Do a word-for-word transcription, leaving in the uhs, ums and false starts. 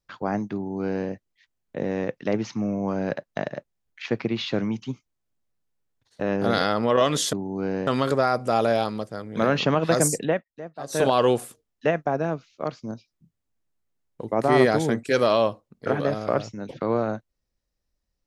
وعنده آه، آه، لعيب اسمه آه، آه، مش فاكر ايه الشرميتي. آه، انا مروان و- الشماغ ده عدى عليا عامة مروان يعني، الشماغ ده كان بي- حاسس لعب لعب حاسه بعدها معروف. لعب بعدها في أرسنال. بعدها على اوكي، عشان طول كده اه راح لعب في يبقى. أرسنال، فهو